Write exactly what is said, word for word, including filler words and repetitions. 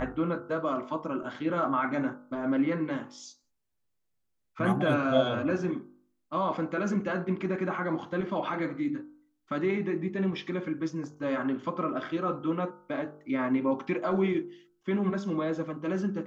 الدونت ده بقى الفترة الأخيرة معجنة، بقى مليان ناس. فأنت معاك اه. لازم اه فأنت لازم تقدم كده كده حاجة مختلفة وحاجة جديدة. فدي دي, دي تاني مشكلة في البيزنس ده، يعني الفترة الأخيرة الدونت بقت يعني بقوا كتير قوي، فينهم ناس مميزة، فأنت لازم